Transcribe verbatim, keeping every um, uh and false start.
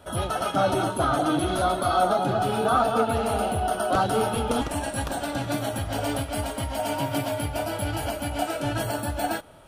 काली काली अमावस की रात में काली